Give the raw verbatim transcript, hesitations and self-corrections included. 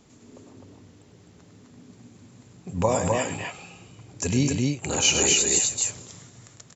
баня три на шесть